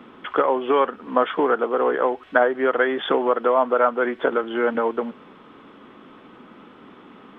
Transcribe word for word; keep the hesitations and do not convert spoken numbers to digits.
چکە ئەو زۆر مەشهورە لەبەرەوەی ئەو نایبی ڕئیس و بەردەوام بەرامبەری تەلەڤیزیۆنە و دم